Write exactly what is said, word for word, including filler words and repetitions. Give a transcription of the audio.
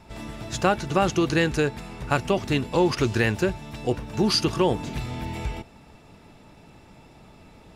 start dwars door Drenthe haar tocht in oostelijk Drenthe op woeste grond.